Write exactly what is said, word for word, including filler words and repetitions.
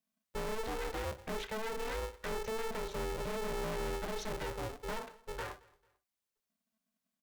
Euskal Herria antzematasun eragile enpresetako bat da.